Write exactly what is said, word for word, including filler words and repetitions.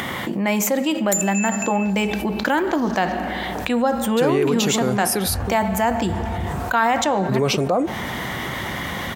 नैसर्गिक बदलांना तोंड देत उत्क्रांत होतात किंवा जुळवून घेऊ शकतात, त्यात जाती काळाच्या ओघात